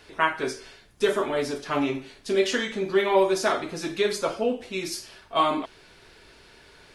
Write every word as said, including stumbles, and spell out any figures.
Practice different ways of tonguing to make sure you can bring all of this out, because it gives the whole piece um,